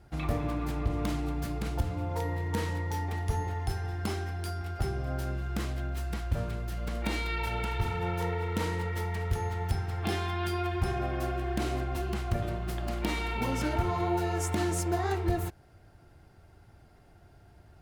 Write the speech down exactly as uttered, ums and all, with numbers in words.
Was it always this magnificent?